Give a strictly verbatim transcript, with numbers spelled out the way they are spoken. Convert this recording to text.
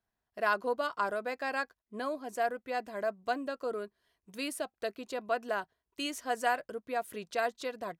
राघोबा आराबेकाराक णव हजार रुपया धाडप बंद करून द्विसप्तकी चे बदला तीस हजार रुपया ऴ्रीचार्ज चेर धाड.